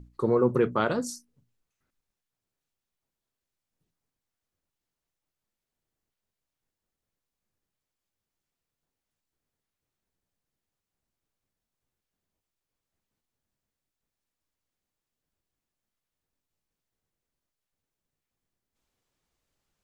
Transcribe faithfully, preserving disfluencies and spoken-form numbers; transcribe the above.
¿Cómo lo preparas?